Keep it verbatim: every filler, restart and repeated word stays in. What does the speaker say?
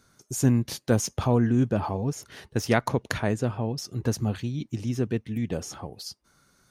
sind das Paul-Löbe-Haus, das Jakob-Kaiser-Haus und das Marie-Elisabeth-Lüders-Haus.